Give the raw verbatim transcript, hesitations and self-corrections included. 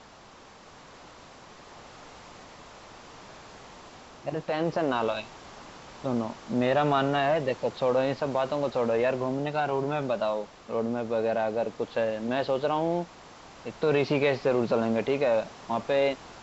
अरे टेंशन ना लो। सुनो, मेरा मानना है, देखो छोड़ो ये सब बातों को, छोड़ो यार, घूमने का रोड मैप बताओ। रोड मैप वगैरह अगर कुछ है, मैं सोच रहा हूँ एक तो ऋषिकेश जरूर चलेंगे, ठीक है। वहाँ पे